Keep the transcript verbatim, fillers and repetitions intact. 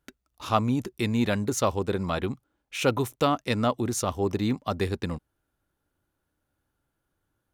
ഹമീദ് എന്നീ രണ്ട് സഹോദരന്മാരും ഷഗുഫ്താ എന്ന ഒരു സഹോദരിയും അദ്ദേഹത്തിനുണ്ട്.